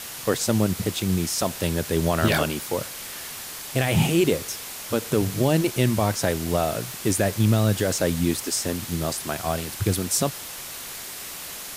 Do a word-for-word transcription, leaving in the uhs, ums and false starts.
or someone pitching me something that they want our yeah. money for. And I hate it. But the one inbox I love is that email address I use to send emails to my audience. Because when some